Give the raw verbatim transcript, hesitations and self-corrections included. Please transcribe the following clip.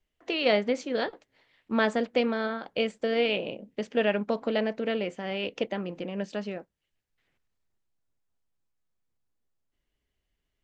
actividades de ciudad, más al tema este de explorar un poco la naturaleza de, que también tiene nuestra ciudad.